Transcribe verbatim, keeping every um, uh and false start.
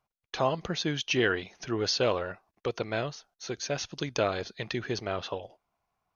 Tom pursues Jerry through a cellar, but the mouse successfully dives into his mousehole.